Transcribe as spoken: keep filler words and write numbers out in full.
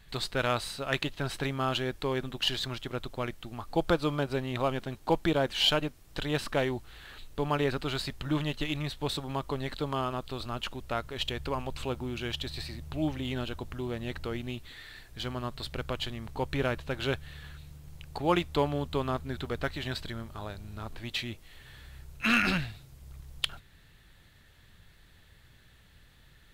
To teraz, aj keď ten stream má, že je to jednoduchšie, že si môžete brať tú kvalitu, má kopec obmedzení, hlavne ten copyright, všade trieskajú, pomaly aj za to, že si pľúvnete iným spôsobom, ako niekto má na to značku, tak ešte aj to vám odflagujú, že ešte ste si plúvli ináč, ako pľúve niekto iný, že má na to s prepáčením copyright, takže kvôli tomu to na YouTube taktiež nestreamujem, ale na Twitchi.